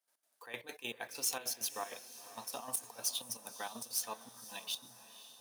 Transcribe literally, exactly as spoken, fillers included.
Craig McGee exercised his right not to answer questions on the grounds of self-incrimination.